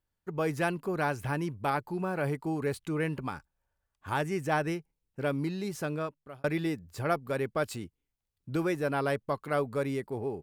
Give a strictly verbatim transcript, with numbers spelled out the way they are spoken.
अजरबैजानको राजधानी बाकुमा रहेको रेस्टुरेन्टमा हाजिजादे र मिल्लीसँग प्रहरीले झडप गरेपछि दुवैजनालाई पक्राउ गरिएको हो।